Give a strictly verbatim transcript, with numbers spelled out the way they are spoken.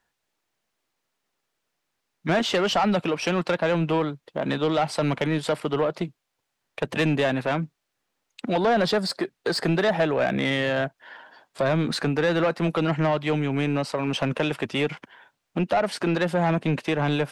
ماشي يا باشا، عندك الاوبشنين اللي قلت لك عليهم دول، يعني دول احسن مكانين يسافروا دلوقتي كترند يعني، فاهم؟ والله انا شايف اسك... اسكندريه حلوه يعني. فاهم؟ اسكندريه دلوقتي ممكن نروح نقعد يوم يومين مثلا، مش هنكلف كتير. وانت عارف اسكندريه فيها اماكن كتير هنلف